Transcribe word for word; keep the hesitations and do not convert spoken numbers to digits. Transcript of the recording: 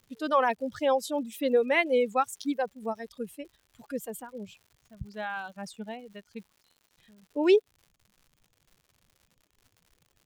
plutôt dans la compréhension du phénomène et voir ce qui va pouvoir être fait pour que ça s'arrange. Ça vous a rassuré d'être écouté ? Oui.